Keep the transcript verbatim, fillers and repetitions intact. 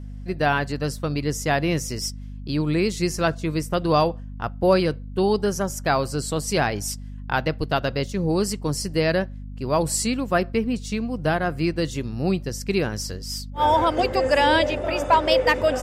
das famílias cearenses e o Legislativo Estadual apoia todas as causas sociais. A deputada Beth Rose considera que o auxílio vai permitir mudar a vida de muitas crianças. Uma honra muito grande, principalmente na condição